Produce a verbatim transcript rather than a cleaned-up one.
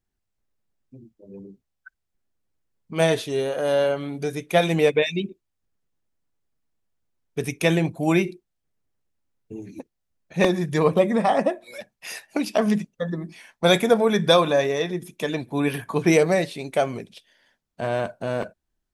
ماشي. أم، بتتكلم ياباني؟ بتتكلم كوري؟ هي دي الدول يا جدعان. مش عارف بتتكلم إيه. ما انا كده بقول الدولة هي ايه اللي بتتكلم كوري غير كوريا. ماشي نكمل. آه آه